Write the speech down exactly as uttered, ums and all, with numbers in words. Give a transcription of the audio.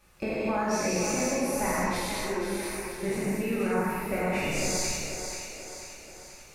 It was a simple fact with a few rough finishes.